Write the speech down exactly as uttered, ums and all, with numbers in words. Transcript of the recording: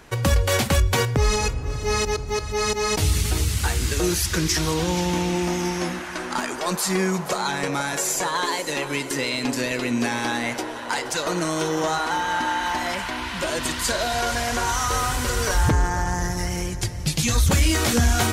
I lose control. I want you by my side every day and every night. I don't know why, but you're turning on the light. Your sweet love.